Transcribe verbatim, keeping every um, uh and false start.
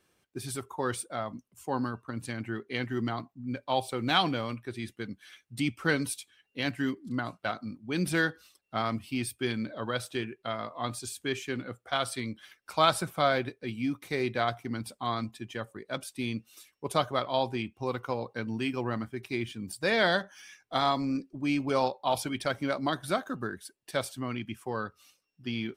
This is, of course, um, former Prince Andrew, Andrew Mount, also now known, because he's been de-princed, Andrew Mountbatten Windsor. Um, he's been arrested uh, on suspicion of passing classified uh, U K documents on to Jeffrey Epstein. We'll talk about all the political and legal ramifications there. Um, we will also be talking about Mark Zuckerberg's testimony before the